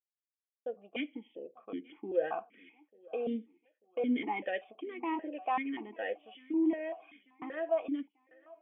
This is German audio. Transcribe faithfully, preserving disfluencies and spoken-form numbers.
sowjetische Kultur. Ich bin in einen deutschen Kindergarten gegangen, eine deutsche Schule, aber in der